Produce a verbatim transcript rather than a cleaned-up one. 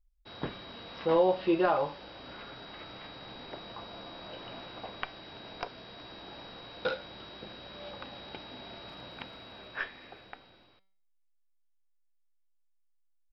So off you go.